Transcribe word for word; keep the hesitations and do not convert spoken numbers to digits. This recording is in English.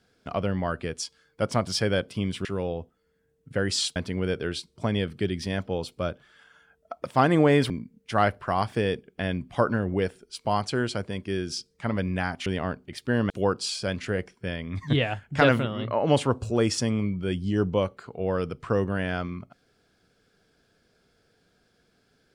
in other markets. That's not to say that teams are very cementing with it. There's plenty of good examples, but finding ways to drive profit and partner with sponsors, I think, is kind of a naturally aren't experiment sports centric thing. Yeah, kind definitely. of almost replacing the yearbook or the program.